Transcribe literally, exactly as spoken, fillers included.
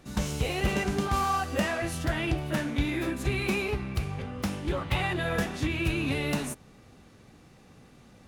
In Lord there is strength and beauty. Your energy is